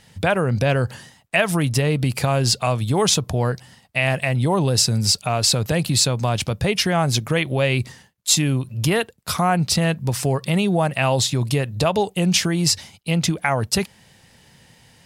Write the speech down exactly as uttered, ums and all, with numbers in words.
better and better every day because of your support and, and your listens. Uh, so thank you so much. But Patreon is a great way to get content before anyone else. You'll get double entries into our ticket.